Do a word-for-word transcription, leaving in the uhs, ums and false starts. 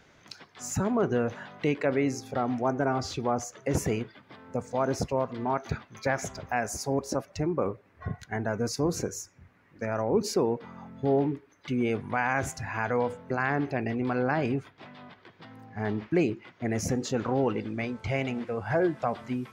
Some other takeaways from Vandana Shiva's essay: the forests are not just a source of timber and other sources, they are also home to a vast array of plant and animal life and play an essential role in maintaining the health of the